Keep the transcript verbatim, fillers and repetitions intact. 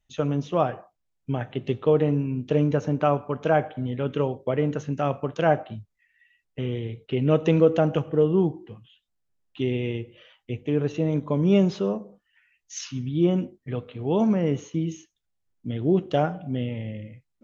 mensual, más que te cobren treinta centavos por tracking y el otro cuarenta centavos por tracking, eh, que no tengo tantos productos, que estoy recién en comienzo, si bien lo que vos me decís me gusta, me,